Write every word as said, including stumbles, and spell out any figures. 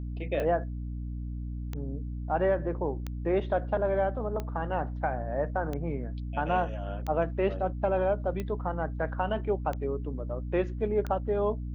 ठीक है। यार अरे यार देखो, टेस्ट अच्छा लग रहा है तो मतलब खाना अच्छा है, ऐसा नहीं है। खाना अगर टेस्ट अच्छा लग रहा है तभी तो खाना अच्छा है। खाना क्यों खाते हो तुम बताओ? टेस्ट के लिए खाते हो